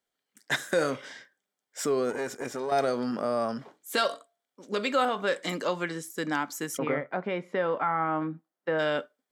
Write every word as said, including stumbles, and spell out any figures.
So it's it's a lot of them. Um, so let me go over and over the synopsis here. Okay, okay so um, the